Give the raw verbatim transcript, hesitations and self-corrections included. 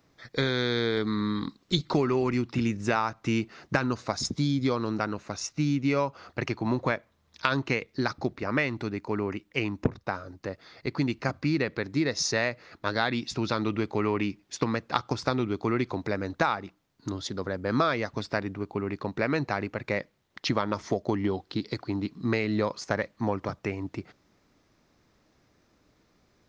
Ehm, i colori utilizzati danno fastidio o non danno fastidio, perché comunque anche l'accoppiamento dei colori è importante e quindi capire per dire se magari sto usando due colori, sto met- accostando due colori complementari. Non si dovrebbe mai accostare due colori complementari perché ci vanno a fuoco gli occhi e quindi meglio stare molto attenti.